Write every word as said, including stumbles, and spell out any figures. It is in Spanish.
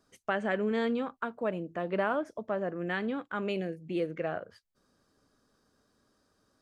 pasar un año a cuarenta grados o pasar un año a menos diez grados.